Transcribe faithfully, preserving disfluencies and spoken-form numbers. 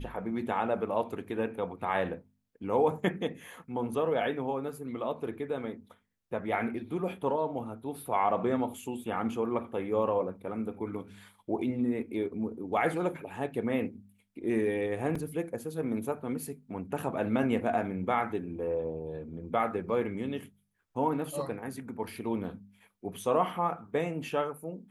يا حبيبي تعالى بالقطر كده اركب وتعالى. اللي هو منظره يا عيني وهو نازل من القطر كده ما... طب يعني ادوا له احترام وهاتوه في عربيه مخصوص يا عم، مش هقول لك طياره ولا الكلام ده كله. وان وعايز اقول لك على حاجه كمان. إيه، هانز فليك اساسا من ساعه ما مسك منتخب المانيا بقى من بعد ال- من بعد بايرن ميونخ، هو نفسه كان اه. عايز يجي برشلونه. وبصراحه باين شغفه